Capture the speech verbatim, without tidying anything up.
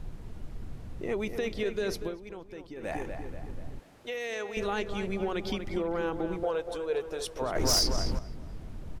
Yeah, we yeah, think we you're think this, you're but this, we don't think you're that. that. Yeah, we like you, we want to keep you around, but we want to do it at this price.